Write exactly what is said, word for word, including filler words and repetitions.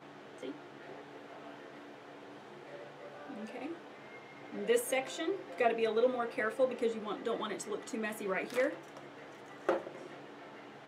See? Okay. In this section, you've got to be a little more careful because you want, don't want it to look too messy right here.